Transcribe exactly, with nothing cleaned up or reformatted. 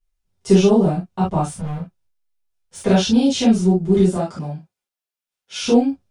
Тяжелая, опасная. Страшнее, чем звук бури за окном. Шум,